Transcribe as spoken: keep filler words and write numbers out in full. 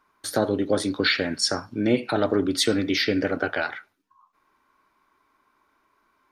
stato di quasi incoscienza, né alla proibizione di scendere a Dakar.